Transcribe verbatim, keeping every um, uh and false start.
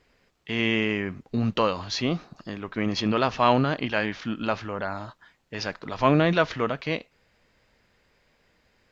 eh, un todo, ¿sí? Eh, lo que viene siendo la fauna y la, la flora, exacto, la fauna y la flora que